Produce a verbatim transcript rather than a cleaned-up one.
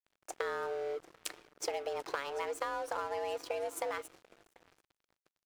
um, sort of been applying themselves all the way through the semester.